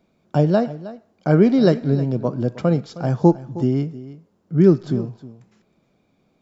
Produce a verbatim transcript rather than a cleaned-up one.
I like I really like learning about electronics. I hope they will too.